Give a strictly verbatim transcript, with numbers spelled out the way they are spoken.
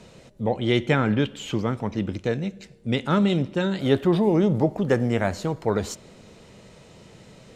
Bon, il a été en lutte souvent contre les Britanniques, mais en même temps, il y a toujours eu beaucoup d'admiration pour le